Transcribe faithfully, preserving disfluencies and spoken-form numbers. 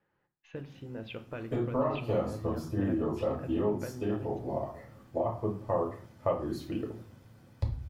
Celle-ci n'assure pas Their l'exploitation broadcast from immédiate et la studios continuité at the de la old compagnie Staples maritime. Lock, Lockwood Park, Huddersfield.